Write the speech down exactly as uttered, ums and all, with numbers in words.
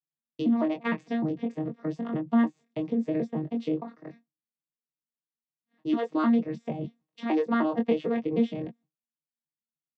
even when it accidentally picks up a person on a bus and considers them a jaywalker. U S lawmakers say China's model of facial recognition